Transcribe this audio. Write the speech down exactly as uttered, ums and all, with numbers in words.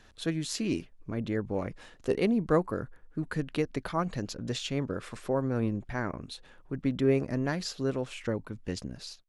So you see, my dear boy, that any broker who could get the contents of this chamber for four million pounds would be doing a nice little stroke of business.